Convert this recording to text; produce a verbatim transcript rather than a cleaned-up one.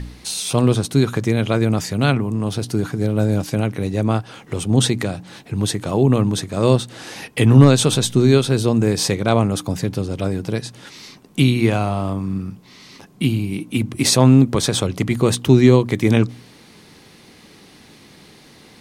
Son los estudios que tiene Radio Nacional, unos estudios que tiene Radio Nacional que le llama los Música, el Música uno, el Música dos. En uno de esos estudios es donde se graban los conciertos de Radio tres. Y, um, y, y, y son, pues eso, el típico estudio que tiene el